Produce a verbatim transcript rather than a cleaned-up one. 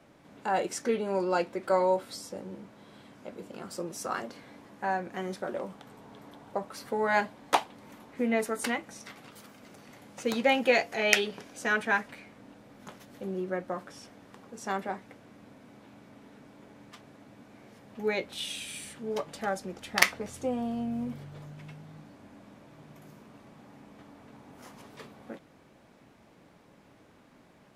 uh, excluding all like the golfs and everything else on the side. Um, and it's got a little box for uh, who knows what's next. So you then get a soundtrack in the red box, the soundtrack, which, what tells me the track listing?